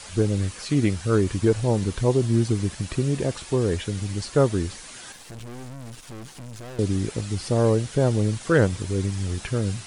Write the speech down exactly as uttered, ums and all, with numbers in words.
been an exceeding hurry to get home to tell the news of the continued explorations and discoveries, and to relieve the anxiety of the sorrowing family and friends awaiting their return.